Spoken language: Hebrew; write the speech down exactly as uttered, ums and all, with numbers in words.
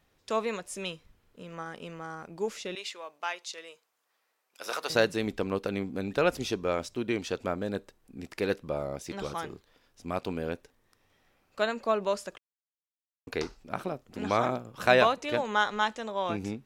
טוב עם עצמי, עם, ה, עם הגוף שלי שהוא הבית שלי. אז איך את עושה את זה עם מתאמנות? אני, אני מתאר לעצמי שבסטודיו שאת מאמנת נתקלת בסיטואציה הזאת. נכון. אז מה את אומרת? קודם כל בואו סתכלו. אוקיי, אחלה. דוגמה חיה. בואו תראו מה, מה אתן רואות.